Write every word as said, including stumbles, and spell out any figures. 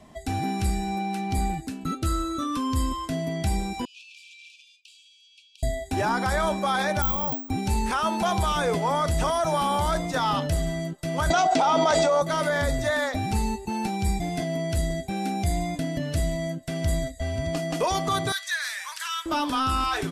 Ya kayo pa eh na o, kamba mayo o thoro oja, mana fama joka beje. Tutu tuje, kamba mayo.